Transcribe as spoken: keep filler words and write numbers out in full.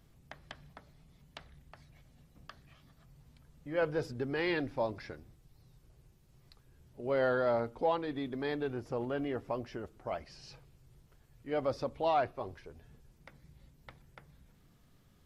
you have this demand function where uh, quantity demanded is a linear function of price. You have a supply function